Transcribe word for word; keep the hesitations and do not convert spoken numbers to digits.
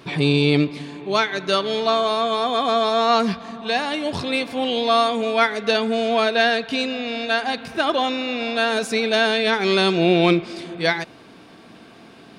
وعد الله لا يخلف الله وعده ولكن أكثر الناس لا يعلمون.